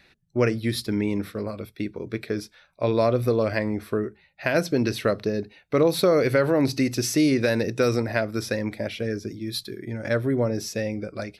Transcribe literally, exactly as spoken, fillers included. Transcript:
what it used to mean for a lot of people, because a lot of the low-hanging fruit has been disrupted. But also, if everyone's D two C, then it doesn't have the same cachet as it used to. You know, everyone is saying that, like,